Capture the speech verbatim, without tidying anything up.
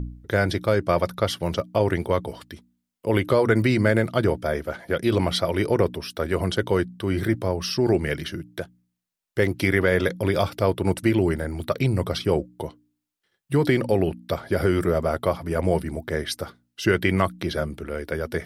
Käänsi kaipaavat kasvonsa aurinkoa kohti. Oli kauden viimeinen ajopäivä ja ilmassa oli odotusta, johon sekoittui ripaus surumielisyyttä. Penkkiriveille oli ahtautunut viluinen, mutta innokas joukko. Juotiin olutta ja höyryävää kahvia muovimukeista, syötiin nakkisämpylöitä ja tehtiin